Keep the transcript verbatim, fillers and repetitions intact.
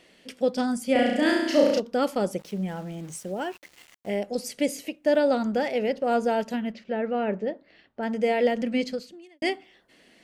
potansiyelden çok çok daha fazla kimya mühendisi var. E, o spesifik dar alanda evet bazı alternatifler vardı. Ben de değerlendirmeye çalıştım. Yine de